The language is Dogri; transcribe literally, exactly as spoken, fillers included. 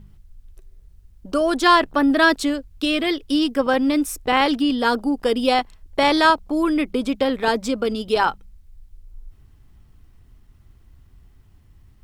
दो ज्हार पंदरां च, केरल ई गवर्नेंस पैह्‌ल गी लागू करियै पैह्‌ला पूर्ण डिजिटल राज्य बनी गेआ।